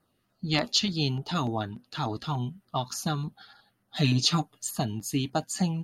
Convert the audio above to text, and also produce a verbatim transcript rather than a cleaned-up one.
若出現頭暈、頭痛、噁心、氣促、神志不清